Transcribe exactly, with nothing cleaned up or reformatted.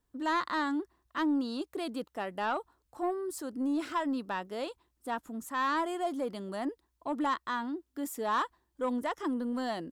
ब्ला आं आंनि क्रेडिट कार्डआव खम सुतनि हारनि बागै जाफुंसारै रायज्लायदोंमोन अब्ला आं गोसोआ रंजाखांदोंमोन।